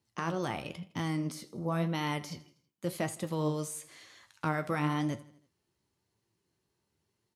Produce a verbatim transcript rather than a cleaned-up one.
Adelaide, and WOMAD, the festivals are a brand that